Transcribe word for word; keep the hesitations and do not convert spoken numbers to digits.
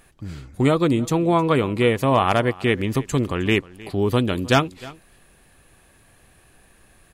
음. 공약은 인천공항과 연계해서 아라뱃길 민속촌 건립, 구호선 연장,